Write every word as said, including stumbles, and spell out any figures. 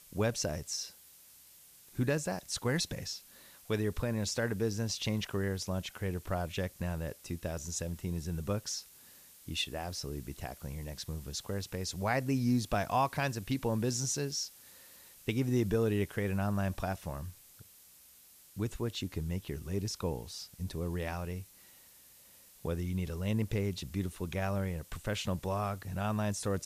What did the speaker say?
websites. Who does that? Squarespace. Whether you're planning to start a business, change careers, launch a creative project, now that two thousand seventeen is in the books, you should absolutely be tackling your next move with Squarespace. Widely used by all kinds of people and businesses, they give you the ability to create an online platform with which you can make your latest goals into a reality. Whether you need a landing page, a beautiful gallery, a professional blog, an online store,